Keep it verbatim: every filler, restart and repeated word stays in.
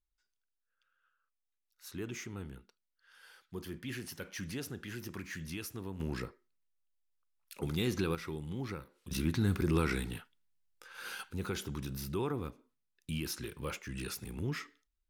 Следующий момент. Вот вы пишете, так чудесно пишете про чудесного мужа. У меня есть для вашего мужа удивительное предложение. Мне кажется, будет здорово, если ваш чудесный муж